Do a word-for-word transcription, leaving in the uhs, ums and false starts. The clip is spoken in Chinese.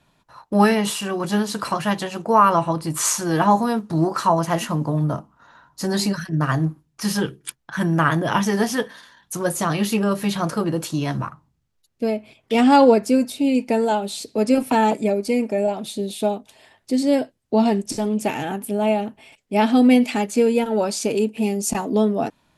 我也是，我真的是考试还真是挂了好几次，然后后面补考我才成功的，真的是一个很难，就是很难的，而且但是怎么讲，又是一个非常特别的体验吧。对，然后我就去跟老师，我就发邮件给老师说，就是我很挣扎啊之类啊，然后后面他就让我写一篇小论文。